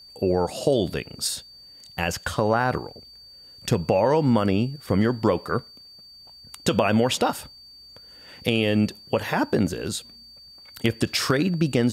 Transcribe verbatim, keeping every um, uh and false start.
or holdings as collateral to borrow money from your broker to buy more stuff. And what happens is, if the trade begins